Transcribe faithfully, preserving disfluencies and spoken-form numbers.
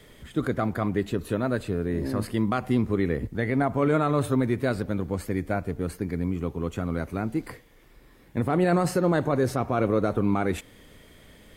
Știu că te-am cam decepționat, dar ce s-au schimbat timpurile. De când Napoleon al nostru meditează pentru posteritate pe o stâncă din mijlocul Oceanului Atlantic, în familia noastră nu mai poate să apară vreodată un mare